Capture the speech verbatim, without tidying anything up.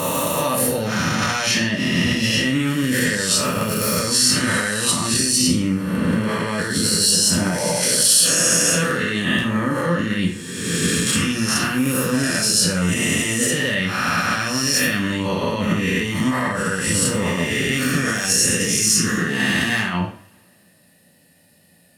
awful passionate genuine fears of prayers onto the team of our ecosystem. Separately and more importantly, being the time of the episode, and today, Kyle and his family will open a big Harper into a big congrats to the A C. Now,